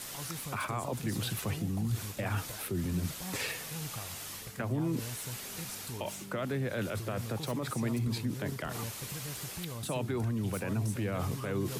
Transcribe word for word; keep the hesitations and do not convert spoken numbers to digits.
aha-oplevelse for hende er følgende. Da hun gør det her, altså da, da Thomas kommer ind i hendes liv dengang, så oplever hun jo, hvordan hun bliver revet